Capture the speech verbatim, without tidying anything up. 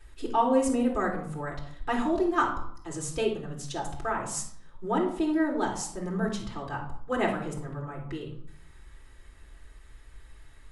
He always made a bargain for it by holding up, as a statement of its just price, one finger less than the merchant held up, whatever his number might be.